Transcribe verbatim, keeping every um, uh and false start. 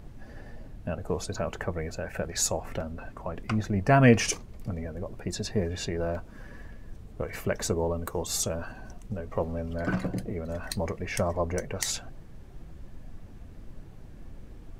And of course this outer covering is uh, fairly soft and quite easily damaged. And again, they've got the pieces here, you see they're very flexible, and of course uh, no problem in there, even a moderately sharp object just